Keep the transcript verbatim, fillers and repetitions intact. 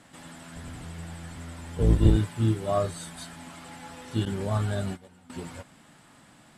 Ogilvy was still one and then gave up.